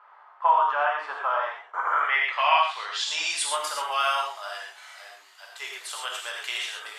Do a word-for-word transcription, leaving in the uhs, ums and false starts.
Apologize if I may cough or sneeze once in a while. I, I'm, I'm taking so much medication that maybe